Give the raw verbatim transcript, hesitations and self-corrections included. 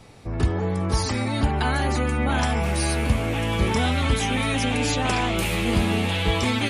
Seeing eyes of mine, you see the trees inside of me.